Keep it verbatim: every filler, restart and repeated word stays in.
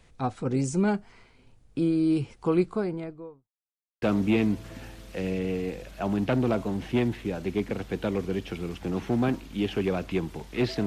aforizma i koliko je njegov... También eh, aumentando la conciencia de que hay que respetar los derechos de los que no fuman, y eso lleva tiempo. Es